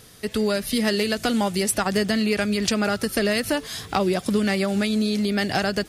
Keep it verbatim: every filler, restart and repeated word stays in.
فيها الليلة الماضية استعدادا لرمي الجمرات الثلاث أو يقضون يومين لمن أراد